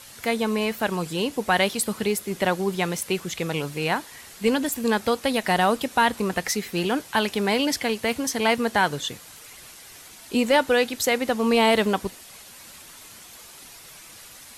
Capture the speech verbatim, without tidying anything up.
για μια εφαρμογή που παρέχει στο χρήστη τραγούδια με στίχους και μελωδία, δίνοντας τη δυνατότητα για καραόκε πάρτι μεταξύ φίλων, αλλά και με Έλληνες καλλιτέχνες σε live μετάδοση. Η ιδέα προέκυψε έπειτα από μια έρευνα που